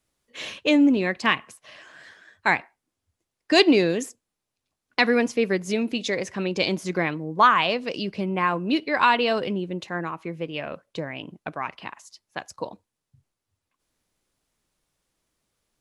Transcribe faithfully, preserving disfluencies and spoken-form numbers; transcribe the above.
in the New York Times. All right. Good news. Everyone's favorite Zoom feature is coming to Instagram Live. You can now mute your audio and even turn off your video during a broadcast. That's cool.